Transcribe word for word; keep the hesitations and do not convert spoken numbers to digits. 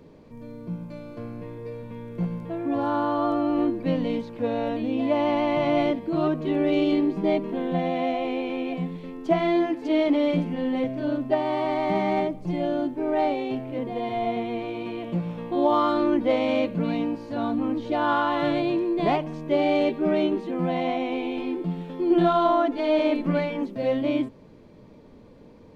Round Billy's curly head, good dreams they play, tent in his little bed till break of day. One day brings sunshine, next day brings rain, no day brings Billy's